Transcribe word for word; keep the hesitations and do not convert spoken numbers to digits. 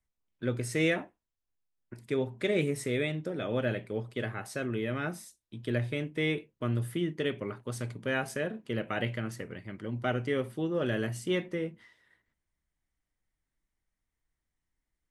lo que sea, que vos crees ese evento, la hora a la que vos quieras hacerlo y demás, y que la gente cuando filtre por las cosas que puede hacer, que le aparezca, no sé, por ejemplo, un partido de fútbol a las siete.